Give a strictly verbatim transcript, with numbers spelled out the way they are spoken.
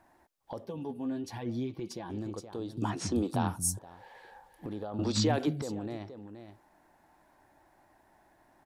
어떤 부분은 잘 이해되지 않는 것도 많습니다. 우리가 무지하기 때문에